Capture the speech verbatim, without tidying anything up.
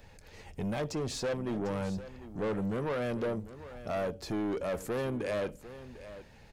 In nineteen seventy-one, wrote a memorandum uh, to a friend at